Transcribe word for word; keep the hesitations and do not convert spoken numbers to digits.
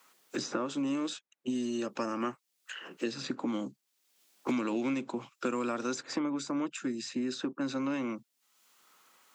Estados Unidos y a Panamá. Es así como, como lo único, pero la verdad es que sí me gusta mucho y sí estoy pensando en,